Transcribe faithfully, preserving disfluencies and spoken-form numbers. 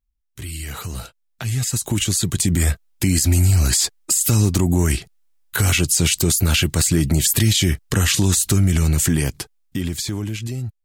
«Приехала, а я соскучился по тебе. Ты изменилась, стала другой. Кажется, что с нашей последней встречи прошло сто миллионов лет. Или всего лишь день?»